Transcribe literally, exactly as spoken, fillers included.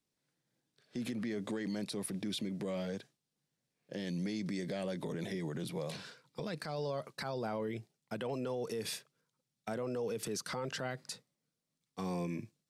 he can be a great mentor for Deuce McBride and maybe a guy like Gordon Hayward as well. I like Kyle, Kyle Lowry. I don't know if I don't know if his contract um,